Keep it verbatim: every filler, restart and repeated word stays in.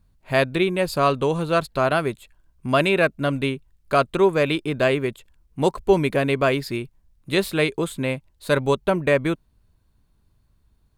ਹੈਦਰੀ ਨੇ ਸਾਲ ਦੋ ਹਜ਼ਾਰ ਸਤਾਰਾਂ ਵਿੱਚ ਮਣੀ ਰਤਨਮ ਦੀ ਕਾਤਰੂ ਵੇਲੀਇਦਾਈ ਵਿੱਚ ਮੁੱਖ ਭੂਮਿਕਾ ਨਿਭਾਈ ਸੀ, ਜਿਸ ਲਈ ਉਸ ਨੇ ਸਰਬੋਤਮ ਡੈਬਿਊ